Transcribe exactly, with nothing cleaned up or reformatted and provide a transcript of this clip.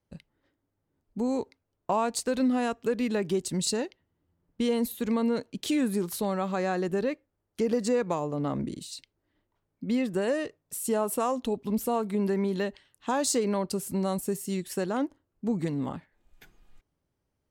Bu ağaçların hayatlarıyla geçmişe, bir enstrümanı iki yüz yıl sonra hayal ederek geleceğe bağlanan bir iş. Bir de siyasal, toplumsal gündemiyle her şeyin ortasından sesi yükselen bugün var.